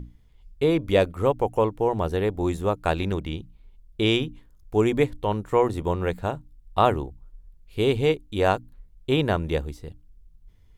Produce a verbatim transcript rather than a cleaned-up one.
এই ব্যাঘ্ৰ প্ৰকল্পৰ মাজেৰে বৈ যোৱা কালি নদী এই পৰিৱেশ তন্ত্ৰৰ জীৱনৰেখা, আৰু সেয়েহে ইয়াক এই নাম দিয়া হৈছে।